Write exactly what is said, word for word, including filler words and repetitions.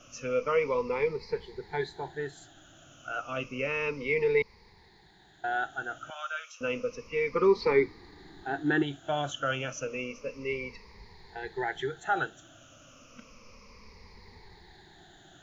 who are very well known, such as the Post Office, uh, I B M, Unilever, uh, and Ocado, to name but a few, but also uh, many fast-growing S M Es that need uh, graduate talent.